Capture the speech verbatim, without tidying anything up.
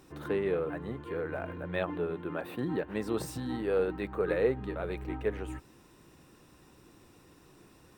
Euh, Annick, la, la mère de, de ma fille, mais aussi euh, des collègues avec lesquels je suis